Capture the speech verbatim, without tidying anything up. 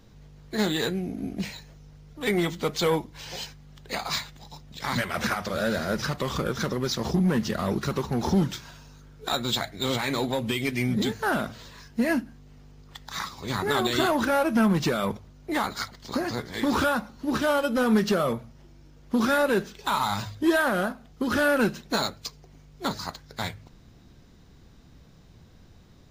Ik weet niet of dat zo... Ja, ja. Nee, maar het gaat, toch, het, gaat toch, het gaat toch best wel goed met je, ouwe. Het gaat toch gewoon goed? Ja, er zijn, er zijn ook wel dingen die natuurlijk... Ja, ja. Oh, ja, nou, nou, nee. Hoe gaat het nou met jou? Ja, dat gaat, dat gaat, hoe, ga, hoe gaat het nou met jou? Hoe gaat het? Ja. Ja, hoe gaat het? Nou, nou het gaat...